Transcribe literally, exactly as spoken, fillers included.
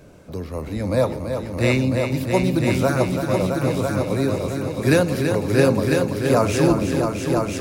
do Jorginho Melo tem disponibilizado para as empresas grandes programas que ajudam, que ajudam